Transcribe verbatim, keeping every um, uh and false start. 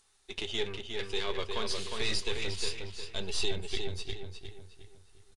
You can hear, if they have a constant phase difference and the same frequency.